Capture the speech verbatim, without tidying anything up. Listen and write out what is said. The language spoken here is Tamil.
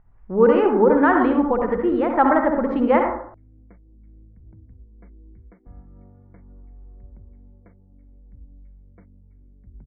ஒரே ஒரு நாள் லீவு போட்டதுக்கு ஏன் சம்பளத்தை பிடிச்சிங்க?